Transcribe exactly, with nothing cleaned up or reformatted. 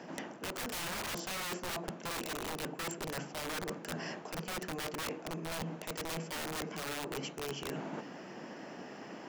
Look down, observe property and in the groove in the forward rocker. Continue to modulate pedaling forward power with measure.